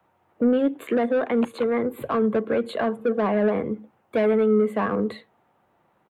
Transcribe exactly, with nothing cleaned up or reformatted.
Mute little instruments on the bridge of the violin, deadening the sound.